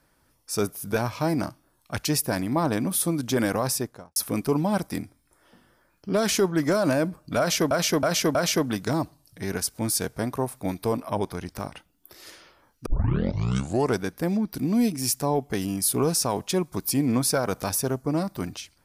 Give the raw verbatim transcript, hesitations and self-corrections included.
să-ți dea haina. Aceste animale nu sunt generoase ca Sfântul Martin. Le-aș obliga, Neb, le-aș, le-aș, le-aș, le-aș obliga, îi răspunse Pencroff cu un ton autoritar. Ivore de temut nu existau pe insulă sau cel puțin nu se arătaseră până atunci.